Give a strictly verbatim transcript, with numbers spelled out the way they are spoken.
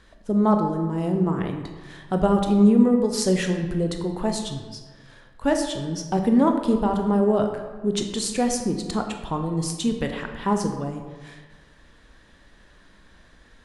the muddle in my own mind about innumerable social and political questions, questions I could not keep out of my work, which it distressed me to touch upon in a stupid, haphazard way.